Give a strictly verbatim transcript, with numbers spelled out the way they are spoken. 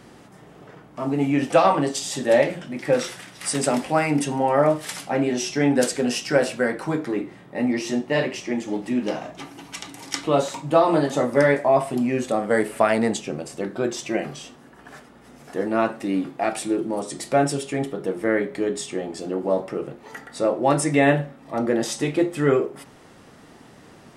I'm going to use dominants today because since I'm playing tomorrow, I need a string that's going to stretch very quickly, and your synthetic strings will do that. Plus, dominants are very often used on very fine instruments. They're good strings. They're not the absolute most expensive strings, but they're very good strings and they're well proven. So once again, I'm going to stick it through.